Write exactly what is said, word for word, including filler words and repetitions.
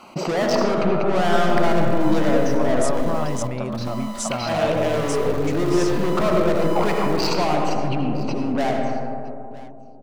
So let's go people around, gotta be as surprise me in the weak side. We'll call it like a quick response to that.